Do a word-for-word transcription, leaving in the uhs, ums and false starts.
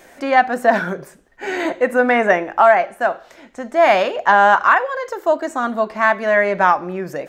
fifty episodes. It's amazing. All right, so today uh, I wanted to focus on vocabulary about music.